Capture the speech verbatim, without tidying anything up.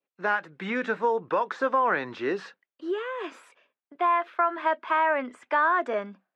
That beautiful box of oranges? Yes, they're from her parents' garden.